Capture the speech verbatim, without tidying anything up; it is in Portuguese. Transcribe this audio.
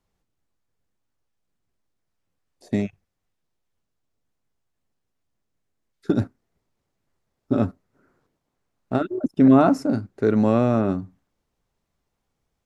Sim. Ah, que massa. Tua irmã.